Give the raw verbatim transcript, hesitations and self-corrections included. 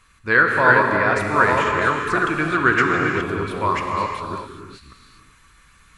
There followed the aspiration printed in the ritual with the response.